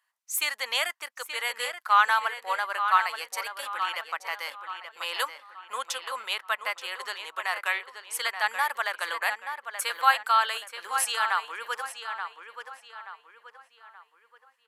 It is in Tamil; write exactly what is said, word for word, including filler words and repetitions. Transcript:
சிறிது நேரத்திற்கு பிறகு காணாமல் போனவருக்கான எச்சரிக்கை வெளியிடப்பட்டது. மேலும் நூற்றுக்கும் மேற்பட்ட தேடுதல் நிபுணர்கள் சில தன்னார்வலர்களுடன் செவ்வாய் காலை லூசியானா முழுவதும்